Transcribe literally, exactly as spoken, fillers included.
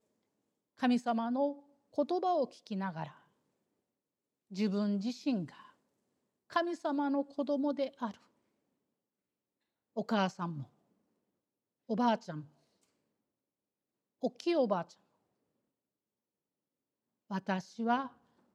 神様の言葉を聞きながら、自分自身が神様の子供である。お母さんも、おばあちゃんも、おっきいおばあちゃんも、私は